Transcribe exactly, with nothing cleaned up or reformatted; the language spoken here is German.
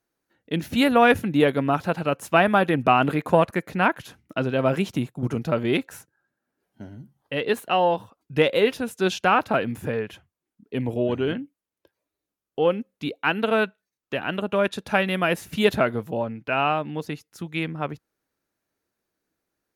In vier Läufen, die er gemacht hat, hat er zweimal den Bahnrekord geknackt. Also der war richtig gut unterwegs. Mhm. Er ist auch der älteste Starter im Feld, im Rodeln. Mhm. Und die andere, der andere deutsche Teilnehmer ist Vierter geworden. Da muss ich zugeben, habe ich